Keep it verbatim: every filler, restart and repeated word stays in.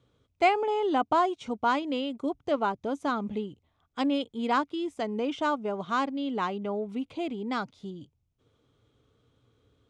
તેમણે લપાઈ છુપાઈને ગુપ્ત વાતો સાંભળી અને ઇરાકી સંદેશાવ્યવહારની લાઈનો વિખેરી નાખી.